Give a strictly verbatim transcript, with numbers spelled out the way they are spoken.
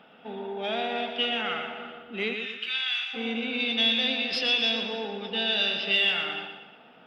واقع للكافرين ليس له دافع